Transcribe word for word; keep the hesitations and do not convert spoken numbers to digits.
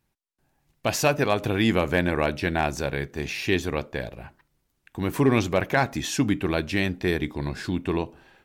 Passati all'altra riva vennero a Genazaret e scesero a terra. Come furono sbarcati, subito la gente, riconosciutolo,